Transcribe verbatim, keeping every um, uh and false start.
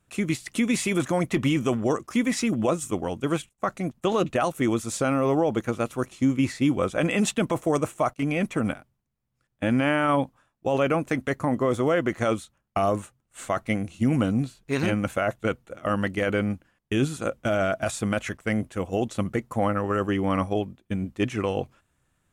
Q V C, Q V C was going to be the world. Q V C was the world. There was fucking Philadelphia was the center of the world because that's where Q V C was an instant before the fucking internet. And now, well, I don't think Bitcoin goes away because of fucking humans mm-hmm. and the fact that Armageddon is a, a asymmetric thing to hold some Bitcoin or whatever you want to hold in digital.